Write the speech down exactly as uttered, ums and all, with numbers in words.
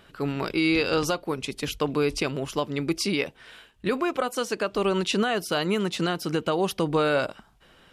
и закончить, и чтобы тема ушла в небытие. Любые процессы, которые начинаются, они начинаются для того, чтобы